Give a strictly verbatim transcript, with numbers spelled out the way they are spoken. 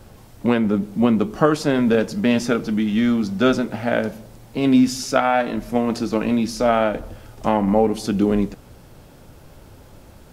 when the when the person that's being set up to be used doesn't have any side influences or any side um, motives to do anything.